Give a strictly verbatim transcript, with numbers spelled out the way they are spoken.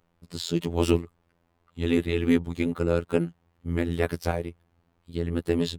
تہٕ سُہ تہِ وۄزُل ییٚلہِ ریلوے بُکِنگ کلٲرکن مےٚ لیٚکہٕ ژارِ ییٚلہِ مےٚ تٔمِس